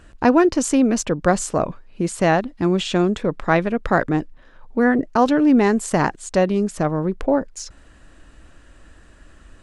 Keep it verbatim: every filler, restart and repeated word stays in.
"I want to see Mister Breslow," he said, and was shown to a private apartment where an elderly man sat studying several reports.